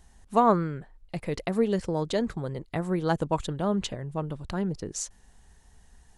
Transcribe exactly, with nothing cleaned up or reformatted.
Von, echoed every little old gentleman in every leather-bottomed armchair in Von, what time it is.